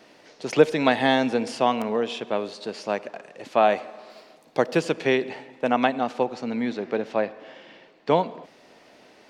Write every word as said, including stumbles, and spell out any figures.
just lifting my hands in song and worship, I was just like, if I participate, then I might not focus on the music. But if I don't